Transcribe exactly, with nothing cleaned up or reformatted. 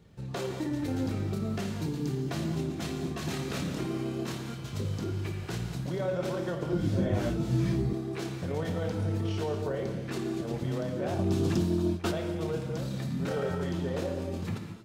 We are the Blicker Blues Band, and we're going to take a short break, and we'll be right back. Thank you for listening. Really appreciate it.